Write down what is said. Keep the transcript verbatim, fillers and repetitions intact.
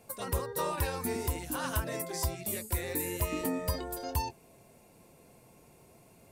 tondu tore ugi haha ni twicirie keri.